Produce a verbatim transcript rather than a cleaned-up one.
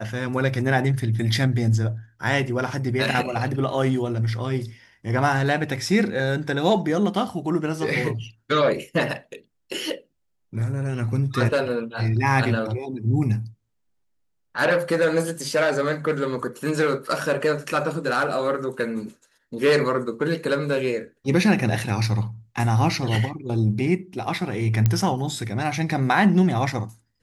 فاهم؟ ولا كاننا قاعدين في في الشامبيونز بقى عادي، ولا حد بيتعب ولا حد بيقول اي ولا مش اي. يا جماعه لعبه تكسير، آه، انت اللي هوب يلا طخ وكله بينزل خلاص. جاي. لا لا لا، انا كنت مثلا لاعبي انا بطريقه مجنونه. عارف كده نزلت الشارع زمان، كل لما كنت تنزل وتتأخر كده تطلع تاخد العلقة برضه، كان غير برضه كل الكلام ده غير. يا باشا انا كان اخري عشرة، انا عشرة بره البيت، لا عشرة ايه، كان تسعة ونص كمان عشان كان ميعاد نومي عشرة.